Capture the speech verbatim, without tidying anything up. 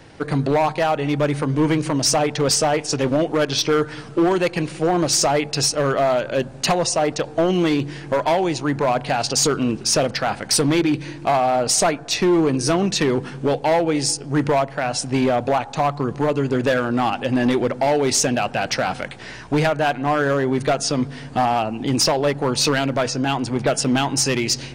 can block out anybody from moving from a site to a site, so they won't register, or they can form a site to, or uh, tell a site to only or always rebroadcast a certain set of traffic. So maybe uh, site two in zone two will always rebroadcast the uh, black talk group whether they're there or not, and then it would always send out that traffic. We have that in our area. We've got some, um, in Salt Lake, we're surrounded by some mountains. We've got some mountain cities.